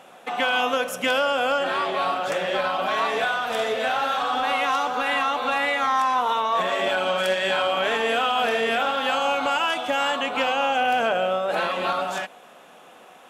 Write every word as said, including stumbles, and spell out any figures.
The girl looks good. Hey yo, hey yo, hey yo, hey yo. Play on, play on, play on. Hey yo, hey yo, hey yo, hey yo. You're my kind of girl. Hey yo.